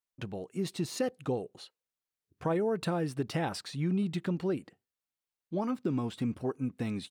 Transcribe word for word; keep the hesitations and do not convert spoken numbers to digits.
is to set goals. Prioritize the tasks you need to complete. One of the most important things